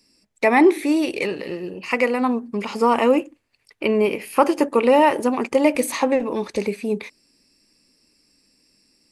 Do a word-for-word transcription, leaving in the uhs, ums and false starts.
كمان في ال- الحاجة اللي أنا ملاحظاها قوي، إن في فترة الكلية زي ما قلت لك الصحاب بيبقوا مختلفين.